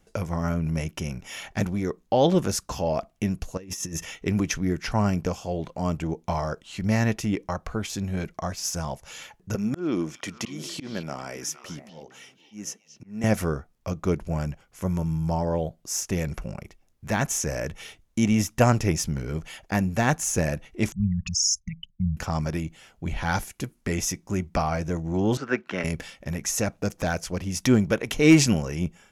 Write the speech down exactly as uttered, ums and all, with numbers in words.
of our own making, and we are all of us caught in places in which we are trying to hold on to our humanity, our personhood, our self. The move to dehumanize people is never a good one from a moral standpoint. That said, it is Dante's move, and that said, if we are to stick in comedy, we have to basically buy the rules of the game and accept that that's what he's doing. But occasionally,